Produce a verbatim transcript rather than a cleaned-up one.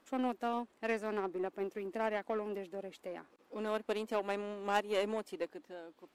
și o notă rezonabilă pentru intrare acolo unde își dorește ea. Uneori părinții au mai mari emoții decât copiii.